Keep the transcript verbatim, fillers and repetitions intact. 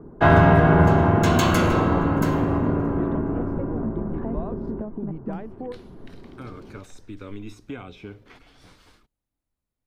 Ah, caspita, mi dispiace.